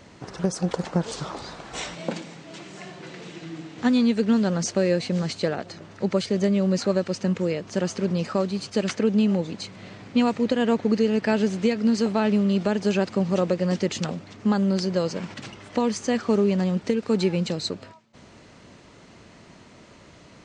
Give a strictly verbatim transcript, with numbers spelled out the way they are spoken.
które są tak bardzo chore. Ania nie wygląda na swoje osiemnaście lat. Upośledzenie umysłowe postępuje. Coraz trudniej chodzić, coraz trudniej mówić. Miała półtora roku, gdy lekarze zdiagnozowali u niej bardzo rzadką chorobę genetyczną – mannozydozę. W Polsce choruje na nią tylko dziewięć osób.